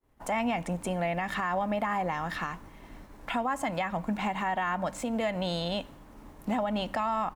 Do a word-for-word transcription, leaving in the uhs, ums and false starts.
แจ้งอย่างจริงๆเลยนะคะว่าไม่ได้แล้วค่ะเพราะว่าสัญญาของคุณแพรธาราหมดสิ้นเดือนนี้และวันนี้ก็